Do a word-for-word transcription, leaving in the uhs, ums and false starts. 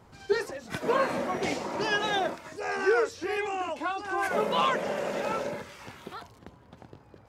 This is blasphemy! There! There! You shame the council! The march!